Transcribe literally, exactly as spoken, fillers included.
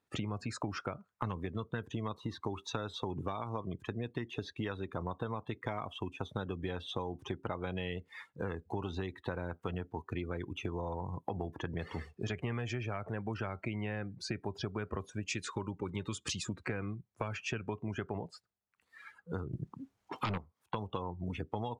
přijímacích zkouškách? Ano, v jednotné přijímací zkoušce jsou dva hlavní předměty, český jazyk a matematika, a v současné době jsou připraveny kurzy, které plně pokrývají učivo obou předmětů. Řekněme, že žák nebo žákyně si potřebuje procvičit schodu podnětu s přísudkem. Váš chatbot může pomoct? Ano. V tomto může pomoct.